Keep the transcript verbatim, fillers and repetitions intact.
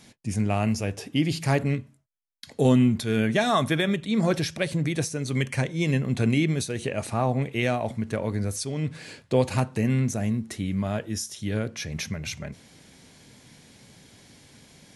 diesen Laden seit Ewigkeiten. Und äh, ja, und wir werden mit ihm heute sprechen, wie das denn so mit K I in den Unternehmen ist, welche Erfahrungen er auch mit der Organisation dort hat, denn sein Thema ist hier Change Management.